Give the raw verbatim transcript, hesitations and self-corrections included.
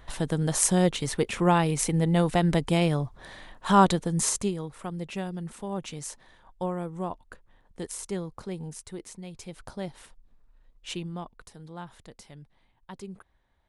for than the surges which rise in the November gale, harder than steel from the German forges, or a rock that still clings to its native cliff. She mocked and laughed at him, adding,